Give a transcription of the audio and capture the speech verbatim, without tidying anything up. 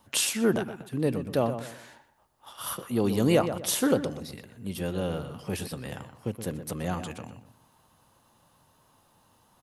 吃的，就那种叫有营养的吃的东西，你觉得会是怎么样？会怎怎么样这种？